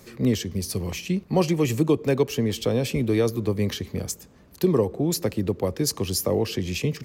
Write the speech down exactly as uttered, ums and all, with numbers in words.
mniejszych miejscowości możliwość wygodnego przemieszczania się i dojazdu do większych miast. W tym roku z takiej dopłaty skorzystało sześćdziesiąt